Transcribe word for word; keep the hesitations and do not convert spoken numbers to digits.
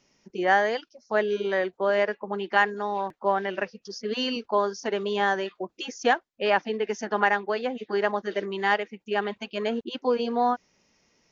identidad de él, que fue el, el poder comunicarnos con el registro civil, con Seremía de Justicia, eh, a fin de que se tomaran huellas y pudiéramos determinar efectivamente quién es, y pudimos